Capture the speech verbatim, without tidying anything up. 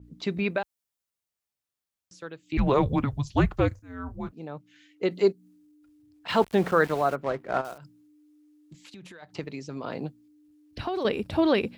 to be back, sort of feel out what it was like back there. What you know, it it helped encourage a lot of like uh, future activities of mine. Totally, totally.